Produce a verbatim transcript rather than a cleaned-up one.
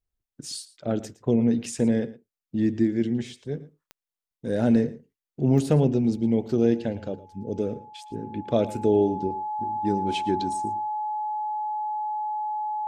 Artık korona iki seneyi devirmişti. E, hani umursamadığımız bir noktadayken kaptım. O da işte bir partide oldu. Yılbaşı gecesi.